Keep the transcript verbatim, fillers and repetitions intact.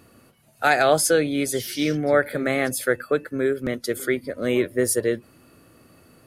I also use a few more commands for quick movement to frequently visited.